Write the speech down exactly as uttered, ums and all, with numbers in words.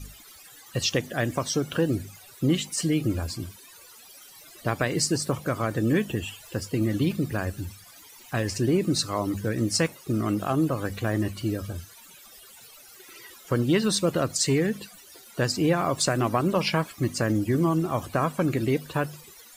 Es steckt einfach so drin, nichts liegen lassen. Dabei ist es doch gerade nötig, dass Dinge liegen bleiben, als Lebensraum für Insekten und andere kleine Tiere. Von Jesus wird erzählt, dass er auf seiner Wanderschaft mit seinen Jüngern auch davon gelebt hat,